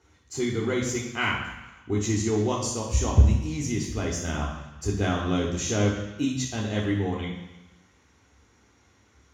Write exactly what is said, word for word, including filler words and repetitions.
to the Racing app, which is your one-stop shop and the easiest place now to download the show each and every morning.